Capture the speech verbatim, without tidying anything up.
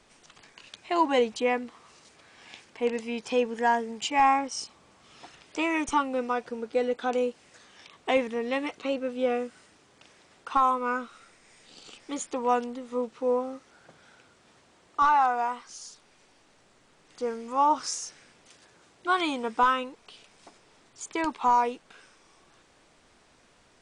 Hillbilly Jim, pay-per-view tables, ladders and chairs, Dario Tonga and Michael McGillicuddy, Over the Limit pay-per-view, Karma, Mister Wonderful Paul, I R S, Jim Ross, Money in the Bank, Steel Pipe,